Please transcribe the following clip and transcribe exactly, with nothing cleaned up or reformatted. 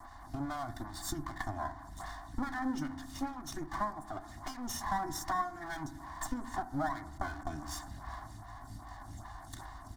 The American supercar. Mid-engined, hugely powerful, inch-high styling and two-foot wide bumpers.